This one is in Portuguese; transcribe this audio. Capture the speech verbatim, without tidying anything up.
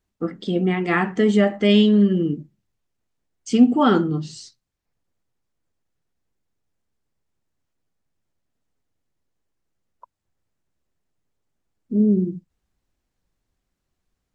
porque minha gata já tem cinco anos. Hum,